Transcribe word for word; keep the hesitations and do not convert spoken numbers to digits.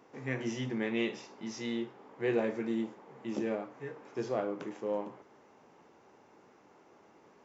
easy to manage easy very lively easier ah that's what I would prefer lor